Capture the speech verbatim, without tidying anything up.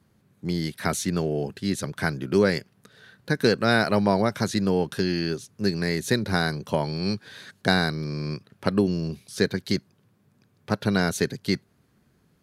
มีคาสิโนที่สำคัญอยู่ด้วยถ้าเกิดว่าเรามองว่าคาสิโนคือหนึ่งในเส้นทางของการพดุงเศรษฐกิจพัฒนาเศรษฐกิจ